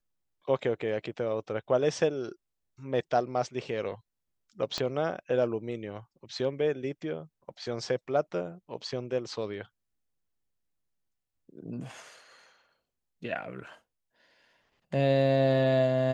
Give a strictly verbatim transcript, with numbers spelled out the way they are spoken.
Ok, ok, aquí te va otra. ¿Cuál es el metal más ligero? La opción A, el aluminio. Opción B, litio. Opción C, plata. Opción D, el sodio. Uf, diablo.